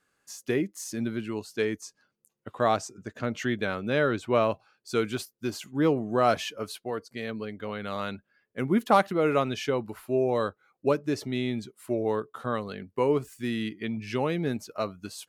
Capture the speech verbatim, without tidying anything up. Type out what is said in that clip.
states, individual states across the country down there as well. So just this real rush of sports gambling going on. And we've talked about it on the show before, what this means for curling, both the enjoyment of the